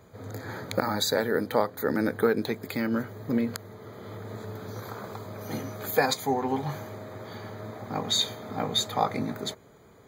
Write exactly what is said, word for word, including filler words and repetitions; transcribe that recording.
Now I sat here and talked for a minute. Go ahead and take the camera. Let me, let me fast forward a little. I was I was talking at this